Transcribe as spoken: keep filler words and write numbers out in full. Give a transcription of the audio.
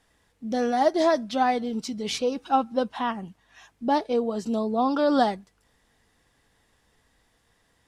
The lead had dried into the shape of the pan, but it was no longer lead.